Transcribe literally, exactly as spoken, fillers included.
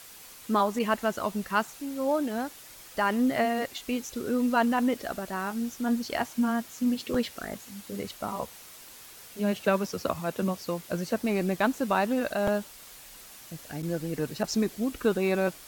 Mausi hat was auf dem Kasten, so, ne? Dann äh, spielst du irgendwann damit. Aber da muss man sich erstmal ziemlich durchbeißen, würde ich behaupten. Ja, ich glaube, es ist auch heute noch so. Also ich habe mir eine ganze Weile äh, eingeredet. Ich habe es mir gut geredet,